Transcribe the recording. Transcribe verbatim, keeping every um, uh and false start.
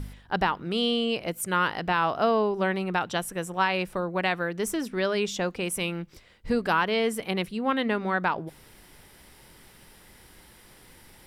about me. It's not about, oh, learning about Jessica's life or whatever. This is really showcasing who God is. And if you want to know more about